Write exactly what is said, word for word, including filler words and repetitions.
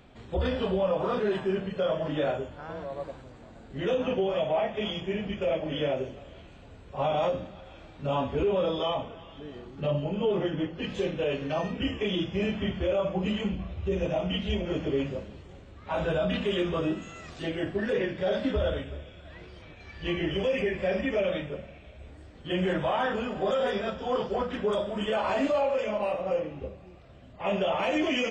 புதைத்து போன உடல்களை திருப்பி தர முடியாது, இழந்து போன வாழ்க்கையை திருப்பி தர முடியாது. ஆனால் நாம் பெறுவதெல்லாம் நம் முன்னோர்கள் விட்டு சென்ற நம்பிக்கையை திருப்பி பெற முடியும் என்ற நம்பிக்கை உங்களுக்கு வேண்டும். அந்த நம்பிக்கை என்பது எங்கள் பிள்ளைகள் கல்வி பெற வேண்டும், எங்கள் யுவதிகள் கல்வி பெற வேண்டும், எங்கள் வாழ்வு உலக இனத்தோடு போட்டிக் கொள்ளக்கூடிய அறிவாலயமாக வர வேண்டும். அந்த அறிவு